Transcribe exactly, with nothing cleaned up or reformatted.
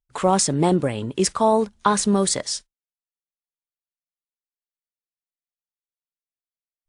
across a membrane is called osmosis.